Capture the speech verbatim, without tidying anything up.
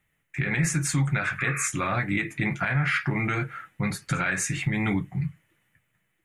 Der nächste Zug nach Wetzlar geht in einer Stunde und dreißig Minuten.